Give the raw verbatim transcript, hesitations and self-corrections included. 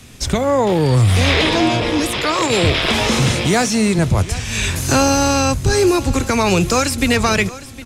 Let's go! Let's go! Ia zi, nepoate. Uh, păi, mă bucur că m-am întors. Bine v-am regăsit.